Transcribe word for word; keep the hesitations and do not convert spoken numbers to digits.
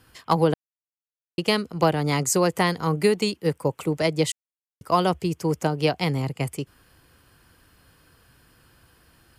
ahol a Baranyák Zoltán, a Gödi Ökoklub Egyesület alapító tagja, energetik.